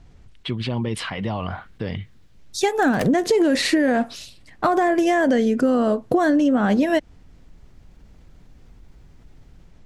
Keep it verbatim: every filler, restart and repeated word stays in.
就这样被裁掉了。对，天哪，那这个是澳大利亚的一个惯例吗？因为